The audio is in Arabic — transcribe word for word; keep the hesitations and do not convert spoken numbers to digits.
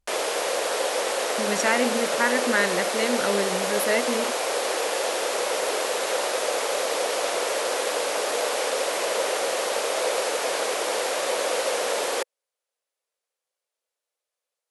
ومشاعرِك بتتحرك مع الأفلام أو المسلسلات اللي أنتِ